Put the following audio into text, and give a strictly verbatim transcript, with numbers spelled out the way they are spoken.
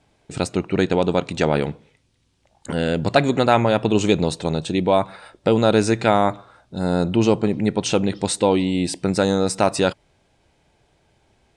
infrastrukturę i te ładowarki działają. Bo tak wyglądała moja podróż w jedną stronę, czyli była pełna ryzyka, dużo niepotrzebnych postoi, spędzania na stacjach.